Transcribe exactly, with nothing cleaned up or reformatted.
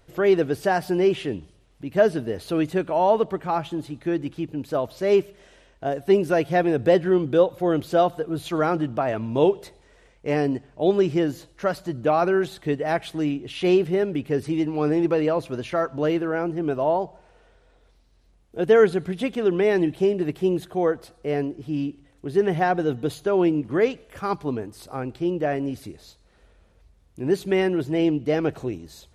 afraid of assassination because of this. So he took all the precautions he could to keep himself safe. Uh, things like having a bedroom built for himself that was surrounded by a moat, and only his trusted daughters could actually shave him because he didn't want anybody else with a sharp blade around him at all. But there was a particular man who came to the king's court, and he was in the habit of bestowing great compliments on King Dionysius. And this man was named Damocles.